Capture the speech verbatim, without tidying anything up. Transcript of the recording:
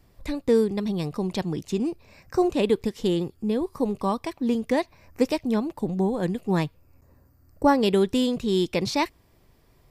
tháng tư năm hai nghìn không trăm mười chín không thể được thực hiện nếu không có các liên kết với các nhóm khủng bố ở nước ngoài. Qua ngày đầu tiên thì cảnh sát